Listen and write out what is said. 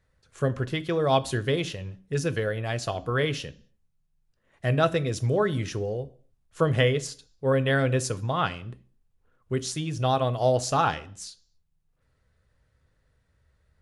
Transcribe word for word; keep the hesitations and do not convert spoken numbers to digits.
from particular observation is a very nice operation. And nothing is more usual from haste or a narrowness of mind, which sees not on all sides.